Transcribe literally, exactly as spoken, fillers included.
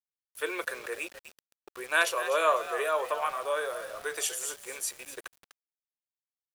فيلم كان جريء وبيناقش قضايا جريئة، وطبعا قضايا قضية الشذوذ الجنسي دي اللي